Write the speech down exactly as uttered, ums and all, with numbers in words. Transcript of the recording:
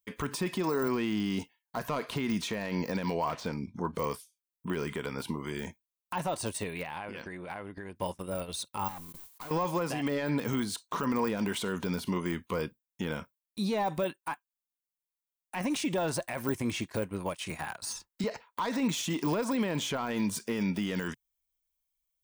particularly, I thought Katie Chang and Emma Watson were both really good in this movie. I thought so too. Yeah, I would yeah. agree. I would agree with both of those. Um, I love Leslie that, Mann, who's criminally underserved in this movie, but you know. Yeah, but I, I think she does everything she could with what she has. Yeah, I think she Leslie Mann shines in The Interview.